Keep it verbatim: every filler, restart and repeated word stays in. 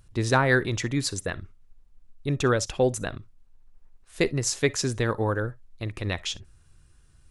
Desire introduces them. Interest holds them. Fitness fixes their order and connection.